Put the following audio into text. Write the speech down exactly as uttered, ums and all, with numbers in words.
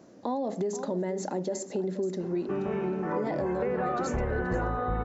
All of these comments are just painful to read, let alone register in your